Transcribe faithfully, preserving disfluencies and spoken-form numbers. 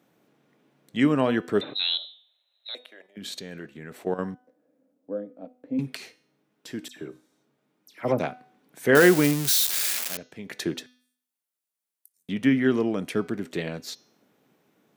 You and all your personnel take your new standard uniform wearing a pink tutu. How about that? Fairy wings and a pink tutu. You do your little interpretive dance.